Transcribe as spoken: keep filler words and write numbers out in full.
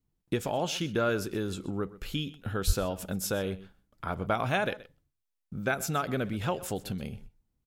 if all she does is repeat herself and say, I've about had it, that's not going to be helpful to me.